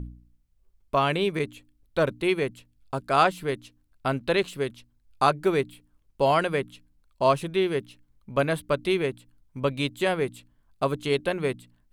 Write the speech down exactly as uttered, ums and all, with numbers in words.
ਪਾਣੀ ਵਿੱਚ, ਧਰਤੀ ਵਿੱਚ, ਆਕਾਸ਼ ਵਿੱਚ, ਅੰਤਰਿਕਸ਼ ਵਿੱਚ, ਅੱਗ ਵਿੱਚ, ਪੌਣ ਵਿੱਚ, ਔਸ਼ਧੀ ਵਿੱਚ, ਬਨਸਪਤੀ ਵਿੱਚ, ਬਗੀਚਿਆਂ ਵਿੱਚ, ਅਵਚੇਤਨ ਵਿੱਚ,